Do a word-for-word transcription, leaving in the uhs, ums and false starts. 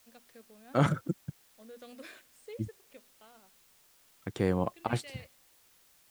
생각해 보면 어느 정도 쓰일 수밖에 없다. 오케이 뭐 근데 아시 이제